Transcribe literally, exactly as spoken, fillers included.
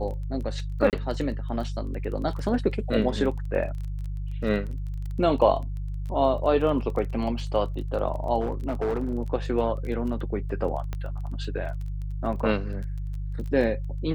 なんかしっかり初めて話したんだけど、なんかその人結構面白くて、うんうん、なんかあアイルランドとか行ってましたって言ったら、あなんか俺も昔はいろんなとこ行ってたわみたいな話で、なんか、うんうん、でイン